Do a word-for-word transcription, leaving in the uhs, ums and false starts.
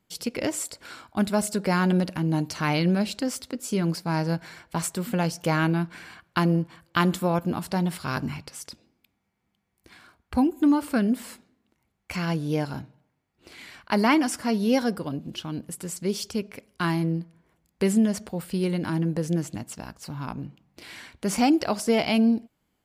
wichtig ist und was du gerne mit anderen teilen möchtest, beziehungsweise was du vielleicht gerne an Antworten auf deine Fragen hättest. Punkt Nummer fünf, Karriere. Allein aus Karrieregründen schon ist es wichtig, ein Business-Profil in einem Business-Netzwerk zu haben. Das hängt auch sehr eng